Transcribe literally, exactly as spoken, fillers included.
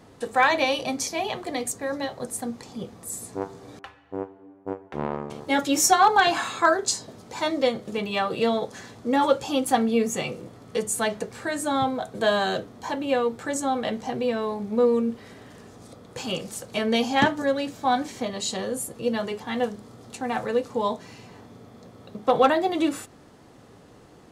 It's Friday, and today I'm going to experiment with some paints. Now, if you saw my heart pendant video, you'll know what paints I'm using. It's like the Prism, the Pebeo Prism and Pebeo Moon paints, and they have really fun finishes. You know, they kind of turn out really cool. But what I'm going to do